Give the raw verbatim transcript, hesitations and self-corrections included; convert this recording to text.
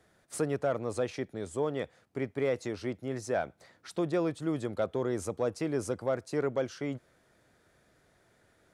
В санитарно-защитной зоне предприятий жить нельзя. Что делать людям, которые заплатили за квартиры большие деньги?